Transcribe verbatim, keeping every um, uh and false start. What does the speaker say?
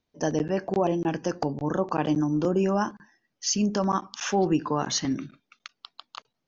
eta debekuaren arteko borrokaren ondorioa sintoma fobikoa zen.